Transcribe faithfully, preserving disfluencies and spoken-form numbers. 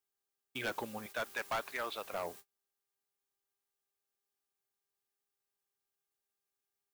i la comunitat de pàtria els atrau.